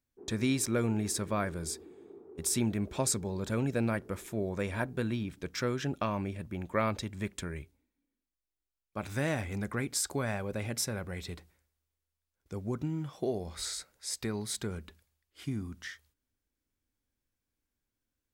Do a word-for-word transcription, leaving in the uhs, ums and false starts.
To these lonely survivors, it seemed impossible that only the night before they had believed the Trojan army had been granted victory. But there, in the great square where they had celebrated, the wooden horse still stood, huge.